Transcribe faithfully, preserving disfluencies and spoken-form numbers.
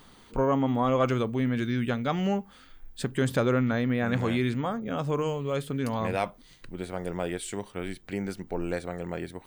πρόγραμμα μου άλλο κάτσω που είμαι και τη δουλειά μου, σε ποιο εστιατόριο να είμαι, αν έχω γύρισμα, για να θωρώ τουλάχιστον την ομάδα. Μετά από τις επαγγελματικές σου υποχρεώσεις, πριν τις πολλές επαγγελματικές υποχρεώσεις.